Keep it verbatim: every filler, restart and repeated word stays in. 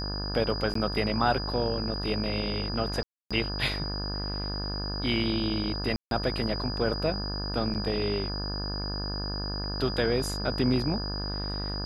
pero pues no tiene marco, no tiene, no se puede ir. Y tiene una pequeña compuerta donde tú te ves a ti mismo